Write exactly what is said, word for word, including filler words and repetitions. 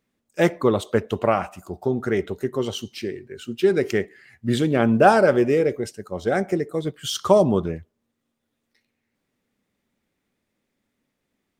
Ecco l'aspetto pratico, concreto. Che cosa succede? Succede che bisogna andare a vedere queste cose, anche le cose più scomode.